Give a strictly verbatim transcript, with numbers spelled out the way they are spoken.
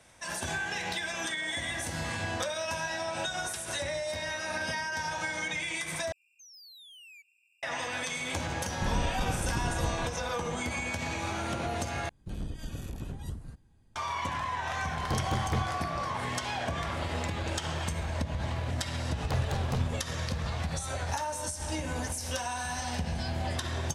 As the spirits fly